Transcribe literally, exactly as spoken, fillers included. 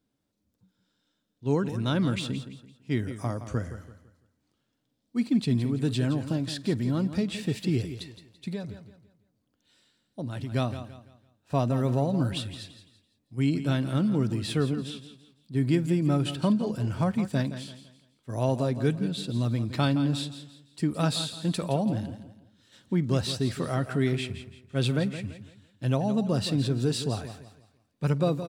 Lord, in thy mercy, hear our prayer. We continue with the general thanksgiving on page fifty-eight, together. Almighty God, Father of all mercies, we, thine unworthy servants, do give thee most humble and hearty thanks for all thy goodness and loving kindness to us and to all men. We bless thee for our creation, preservation, and all the blessings of this life, but above